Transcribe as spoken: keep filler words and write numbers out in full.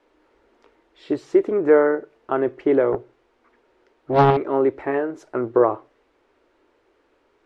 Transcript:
She's sitting there on a pillow, wearing only pants and bra.